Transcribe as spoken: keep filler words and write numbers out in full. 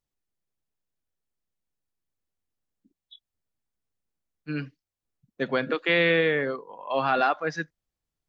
Mm, Te cuento que ojalá pues